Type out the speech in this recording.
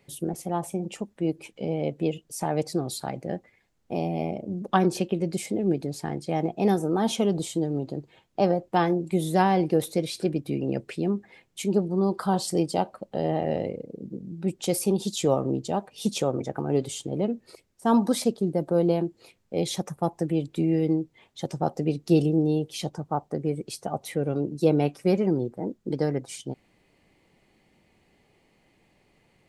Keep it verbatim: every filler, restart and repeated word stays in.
Mesela senin çok büyük e, bir servetin olsaydı e, aynı şekilde düşünür müydün sence? Yani en azından şöyle düşünür müydün? Evet, ben güzel gösterişli bir düğün yapayım. Çünkü bunu karşılayacak e, bütçe seni hiç yormayacak. Hiç yormayacak ama öyle düşünelim. Sen bu şekilde böyle e, şatafatlı bir düğün, şatafatlı bir gelinlik, şatafatlı bir işte atıyorum yemek verir miydin? Bir de öyle düşünelim.